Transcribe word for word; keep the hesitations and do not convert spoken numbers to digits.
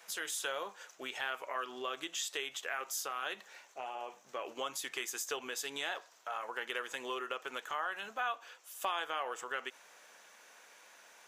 or so, we have our luggage staged outside, uh, but one suitcase is still missing yet. Uh, we're going to get everything loaded up in the car, and in about five hours we're going to be